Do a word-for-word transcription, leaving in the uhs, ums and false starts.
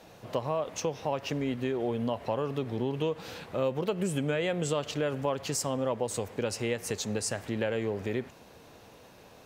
Daha çox hakim idi, oyununu aparırdı, qururdu. Burada düzdür, müəyyən müzakirələr var ki, Samir Abbasov biraz heyət seçimində səhvliklərə yol verib.